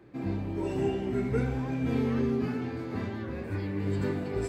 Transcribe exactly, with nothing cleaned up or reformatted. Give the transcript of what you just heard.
Golden